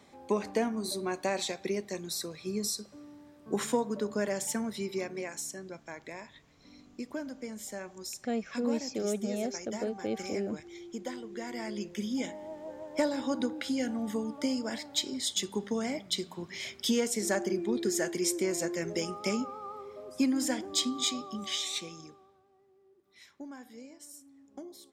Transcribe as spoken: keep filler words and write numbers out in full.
Portamos uma tarja preta no sorriso, o fogo do coração vive ameaçando apagar, e quando pensamos, agora a tristeza vai dar uma trégua e dar lugar à alegria, ela rodopia num volteio artístico, poético, que esses atributos a tristeza também tem, e nos atinge em cheio. Uma vez, uns